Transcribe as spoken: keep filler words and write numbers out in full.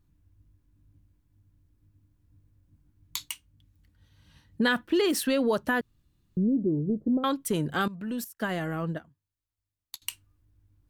Na place where water middle with mountain and blue sky around am.